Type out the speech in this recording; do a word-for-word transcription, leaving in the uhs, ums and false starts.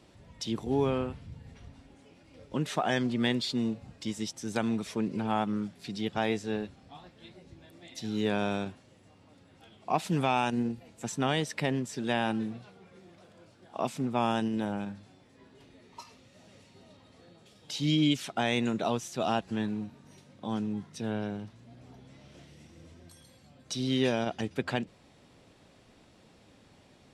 die Ruhe und vor allem die Menschen, die sich zusammengefunden haben für die Reise, die äh, offen waren, was Neues kennenzulernen, offen waren, äh, tief ein- und auszuatmen und äh, die äh, altbekannten